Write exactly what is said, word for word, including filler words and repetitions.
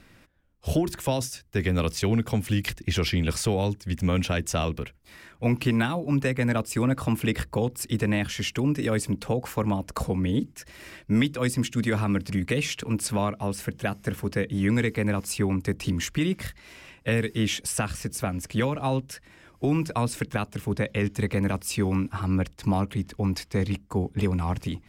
Kurz gefasst, der Generationenkonflikt ist wahrscheinlich so alt wie die Menschheit selber. Und genau um den Generationenkonflikt geht es in der nächsten Stunde in unserem Talkformat Komet. Mit uns im Studio haben wir drei Gäste, und zwar als Vertreter von der jüngeren Generation der Tim Spirik. Er ist sechsundzwanzig Jahre alt. Und als Vertreter von der älteren Generation haben wir die Margrit und den Rico Leonardi.